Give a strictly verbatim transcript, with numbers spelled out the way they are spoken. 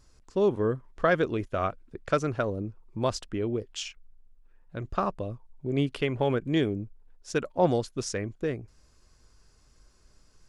Clover privately thought that Cousin Helen must be a witch, and Papa, when he came home at noon, said almost the same thing.